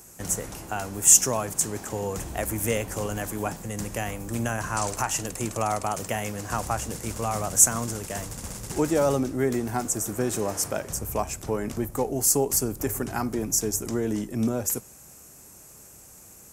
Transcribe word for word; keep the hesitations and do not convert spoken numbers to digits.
Uh, we've strived to record every vehicle and every weapon in the game. We know how passionate people are about the game and how passionate people are about the sounds of the game. Audio Element really enhances the visual aspects of Flashpoint. We've got all sorts of different ambiences that really immerse the